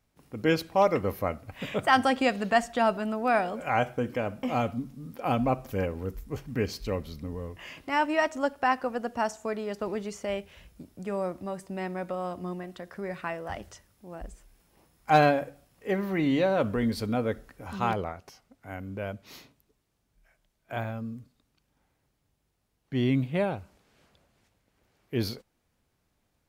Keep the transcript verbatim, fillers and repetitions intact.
The best part of the fun. Sounds like you have the best job in the world. I think I'm, I'm, I'm up there with the best jobs in the world. Now, if you had to look back over the past forty years, what would you say your most memorable moment or career highlight was? Uh, every year brings another mm-hmm. highlight. And uh, um, being here is